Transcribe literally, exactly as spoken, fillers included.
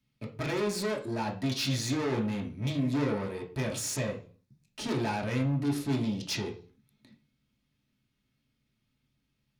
ha preso la decisione migliore per sé che la rende felice.